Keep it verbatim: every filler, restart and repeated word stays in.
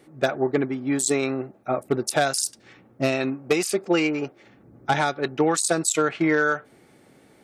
that we're going to be using uh, for the test. And basically, I have a door sensor here